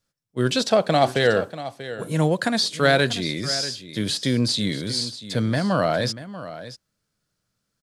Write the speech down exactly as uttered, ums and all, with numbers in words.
We were just talking off air. Talking off air. You know, what kind of strategies, you know, what kind of strategies do students use, students use to memorize, memorize